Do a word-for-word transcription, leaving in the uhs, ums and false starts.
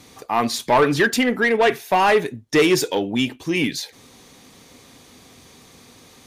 on Spartans. Your team in green and white five days a week, please.